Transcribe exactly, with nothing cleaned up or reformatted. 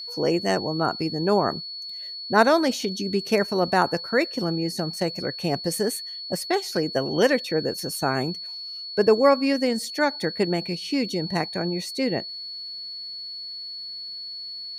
Hopefully that will not be the norm. Not only should you be careful about the curriculum used on secular campuses, especially the literature that's assigned, but the worldview of the instructor could make a huge impact on your student.